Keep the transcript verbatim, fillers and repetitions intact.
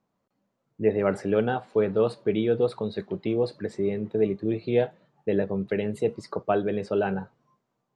Desde Barcelona fue dos períodos consecutivos presidente de liturgia de la Conferencia Episcopal Venezolana.